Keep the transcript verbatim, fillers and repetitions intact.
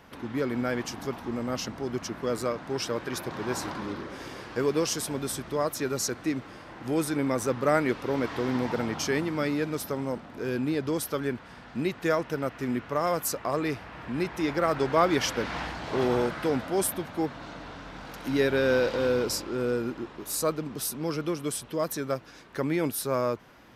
Bijelin, najveću tvrtku na našem području koja zapošljava tristo pedeset ljudi. Evo došli smo do situacije da se tim vozilima zabranio promet ovim ograničenjima i jednostavno nije dostavljen niti alternativni pravac, ali niti je grad obaviješten o tom postupku, jer sad može doći do situacije da kamion sa